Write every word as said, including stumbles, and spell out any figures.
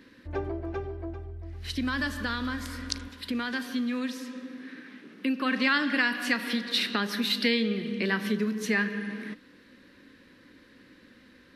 Stimadas damas, stimadas signors, un cordial grazie a Fitch pel sostegno e la fiducia